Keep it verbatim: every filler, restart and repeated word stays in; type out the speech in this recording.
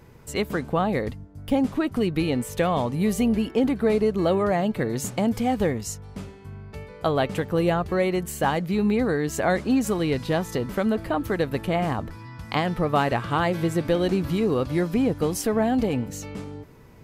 if required, can quickly be installed using the integrated lower anchors and tethers. Electrically operated side view mirrors are easily adjusted from the comfort of the cab and provide a high visibility view of your vehicle's surroundings.